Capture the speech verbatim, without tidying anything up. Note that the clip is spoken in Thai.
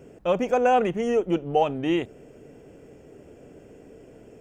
เออพี่ก็เลิกดิพี่หยุดบ่นดิ